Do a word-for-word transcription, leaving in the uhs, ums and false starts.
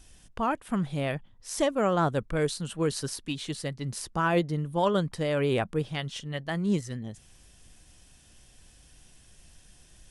Apart from Hare, several other persons were suspicious and inspired involuntary apprehension and uneasiness.